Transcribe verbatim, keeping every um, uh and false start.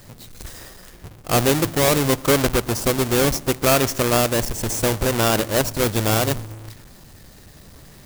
Havendo quórum no campo da proteção de Deus, declaro instalada esta sessão plenária extraordinária